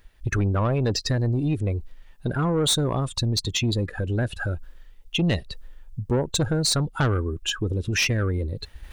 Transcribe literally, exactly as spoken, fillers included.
Between nine and ten in the evening, an hour or so after Mister Cheesacre had left her, Jeanette brought to her some arrowroot with a little sherry in it,